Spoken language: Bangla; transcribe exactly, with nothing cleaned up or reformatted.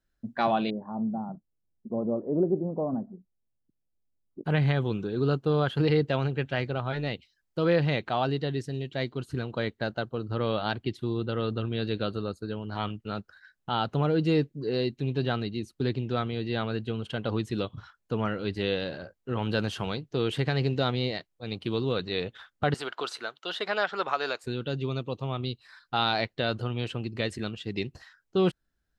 কাওয়ালি, হামদর্দ, গজল এগুলো কি তুমি করো নাকি? আরে হ্যাঁ বন্ধু, এগুলা তো আসলে তেমন একটা ট্রাই করা হয় নাই। তবে হ্যাঁ, কাওয়ালিটা রিসেন্টলি ট্রাই করছিলাম কয়েকটা। তারপর ধরো আর কিছু ধরো ধর্মীয় যে গজল আছে, যেমন হামদর্দ। আহ তোমার ওই যে এই, তুমি তো জানোই যে স্কুলে কিন্তু আমি ওই যে আমাদের যে অনুষ্ঠানটা হয়েছিল তোমার ওই যে রমজানের সময়, তো সেখানে কিন্তু আমি মানে কি বলবো যে পার্টিসিপেট করছিলাম। তো সেখানে আসলে ভালোই লাগছে যে ওটা জীবনে প্রথম আমি আহ একটা ধর্মীয় সঙ্গীত গাইছিলাম সেদিন। তো